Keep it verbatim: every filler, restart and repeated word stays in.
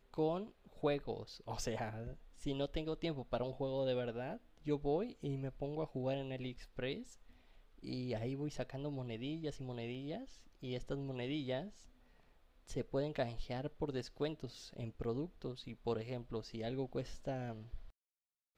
con juegos. O sea, si no tengo tiempo para un juego de verdad, yo voy y me pongo a jugar en AliExpress. Y ahí voy sacando monedillas y monedillas. Y estas monedillas se pueden canjear por descuentos en productos. Y por ejemplo, si algo cuesta